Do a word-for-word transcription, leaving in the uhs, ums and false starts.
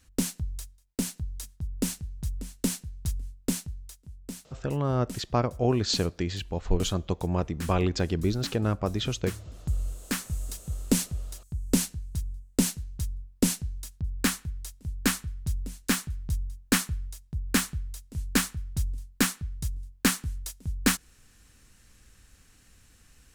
Θέλω να τις πάρω όλες τις ερωτήσεις που αφορούσαν το κομμάτι μπαλίτσα και business και να απαντήσω στο